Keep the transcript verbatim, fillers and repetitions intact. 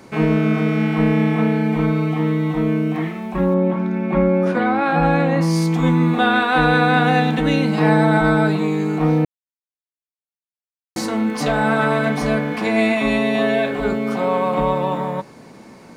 Christ, remind me how you. Sometimes I can't recall.